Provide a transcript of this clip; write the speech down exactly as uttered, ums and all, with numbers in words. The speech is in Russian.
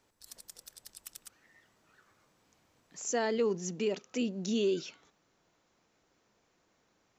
салют сбер ты гей